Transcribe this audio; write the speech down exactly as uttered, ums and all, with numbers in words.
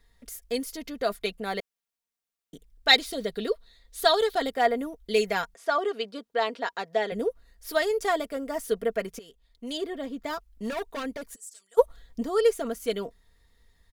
institute of technology పరిశోధకులు సౌర ఫలకాలను లేదా సౌర విద్యుత్ ప్లాంట్ల అద్దాలను స్వయంచాలకంగా శుభ్రపరిచే నీరు రహిత, నో కాంటాక్ట్ సిస్టమ్లో ధూళి సమస్యను